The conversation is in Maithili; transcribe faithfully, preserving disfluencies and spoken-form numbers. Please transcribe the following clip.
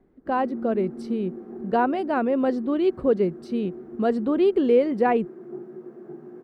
काज करैत छी, गामे गामे मजदूरी खोजैत छी, मजदूरीक लेल जाइत